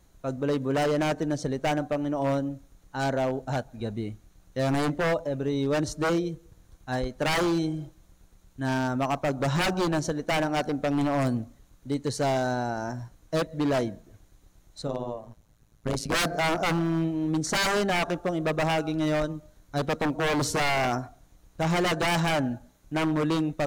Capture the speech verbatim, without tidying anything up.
pagbulay-bulayan natin ng salita ng Panginoon araw at gabi. Kaya ngayon po, every Wednesday, ay try na makapagbahagi ng salita ng ating Panginoon dito sa F B Live. So, praise God. Ang, ang mensahe na akin pong ibabahagi ngayon ay patungkol sa kahalagahan ng muling pag